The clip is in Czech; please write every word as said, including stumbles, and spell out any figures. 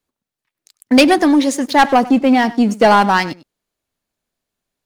Dejme tomu, že si třeba platíte nějaké vzdělávání.